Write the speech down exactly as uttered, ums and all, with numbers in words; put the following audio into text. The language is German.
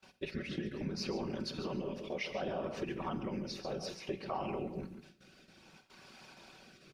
Ich möchte die Kommission, insbesondere Frau Schreyer, für die Behandlung des Falls Flekar loben.